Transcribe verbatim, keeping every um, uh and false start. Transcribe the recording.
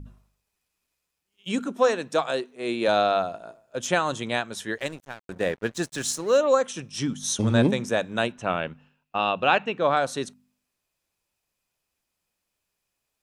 you could play at a a, uh, a challenging atmosphere any time of the day, but just there's a little extra juice when mm-hmm. that thing's at nighttime. Uh, but I think Ohio State's